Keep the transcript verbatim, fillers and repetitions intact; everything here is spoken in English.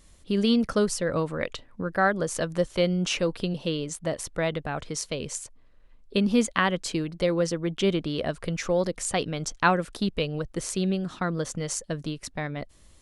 He leaned closer over it, regardless of the thin, choking haze that spread about his face. In his attitude there was a rigidity of controlled excitement out of keeping with the seeming harmlessness of the experiment.